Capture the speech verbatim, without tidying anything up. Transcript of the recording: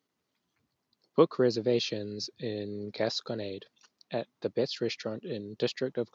Book reservations in Gasconade at the best restaurant in District of